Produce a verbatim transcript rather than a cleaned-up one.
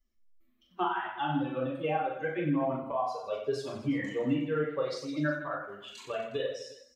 Hi, I'm Lou, and if you have a dripping Moen faucet like this one here, you'll need to replace the inner cartridge like this.